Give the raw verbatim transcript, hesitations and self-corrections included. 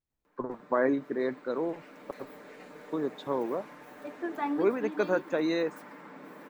Profile create करो, सब कुछ अच्छा होगा। कोई भी दिक्कत चाहिए